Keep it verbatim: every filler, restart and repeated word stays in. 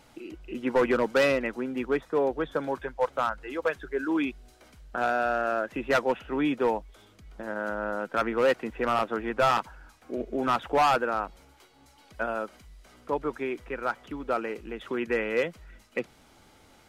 gli vogliono bene, quindi questo, questo è molto importante. Io penso che lui eh, si sia costruito eh, tra virgolette insieme alla società una squadra eh, proprio che, che racchiuda le, le sue idee, e